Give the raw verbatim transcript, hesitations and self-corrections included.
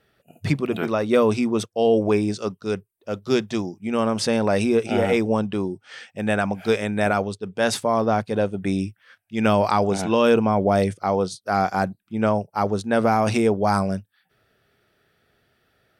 people to be like, yo, he was always a good a good dude. You know what I'm saying? Like he, he uh-huh. an A one dude. And that I'm a good, and that I was the best father I could ever be. You know, I was uh-huh. loyal to my wife. I was, I, I, you know, I was never out here wilding.